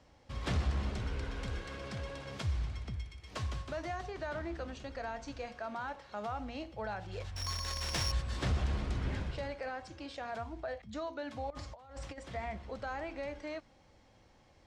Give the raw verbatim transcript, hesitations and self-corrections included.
बलदियाती इदारों ने कमिश्नर कराची के अहकामात हवा में उड़ा दिए। शहर कराची की शाहराहों पर जो बिलबोर्ड्स और उसके स्टैंड उतारे गए थे